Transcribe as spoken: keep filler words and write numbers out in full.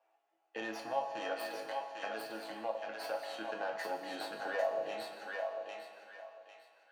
It is more theistic, and it does not accept supernatural views of reality.